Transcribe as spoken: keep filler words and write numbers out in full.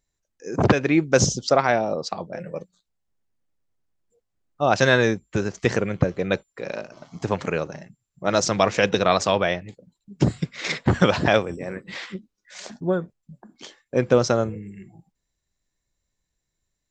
التدريب، بس بصراحه صعبه يعني برضه. اه عشان يعني تفتخر ان انت كانك آه، بتفهم في الرياضه يعني. وانا اصلا ما بعرفش اعد غير على صوابع يعني. بحاول يعني. المهم، انت مثلا.